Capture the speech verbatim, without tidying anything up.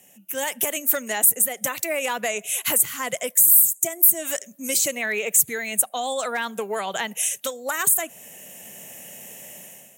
getting from this is that Doctor Ayabe has had extensive missionary experience all around the world. And the last I